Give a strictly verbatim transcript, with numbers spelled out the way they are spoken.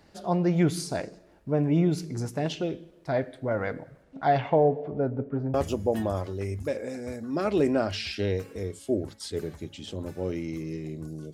On the use side, when we use existentially typed variable, I hope that the presentation... Bob Marley. Beh, Marley nasce eh, forse perché ci sono poi